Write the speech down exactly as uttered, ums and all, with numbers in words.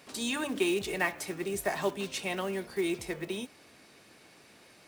Do you engage in activities that help you channel your creativity?